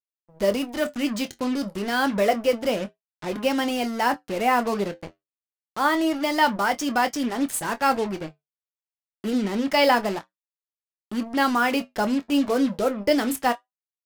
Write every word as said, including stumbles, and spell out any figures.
ದರಿದ್ರ ಫ್ರಿಡ್ಜ್ ಇಟ್ಕೊಂಡು ದಿನಾ ಬೆಳಗ್ಗೆದ್ರೆ ಅಡ್ಗೆ ಮನೆಯೆಲ್ಲ ಕೆರೆ ಆಗೋಗಿರತ್ತೆ. ಆ ನೀರ್ನೆಲ್ಲ ಬಾಚಿ ಬಾಚಿ ನಂಗ್ ಸಾಕಾಗೋಗಿದೆ. ಇನ್ ನನ್ ಕೈಲಾಗಲ್ಲ. ಇದ್ನ ಮಾಡಿದ್ ಕಂಪ್ನಿಗೊಂದ್ ದೊಡ್ಡ ನಮಸ್ಕಾರ.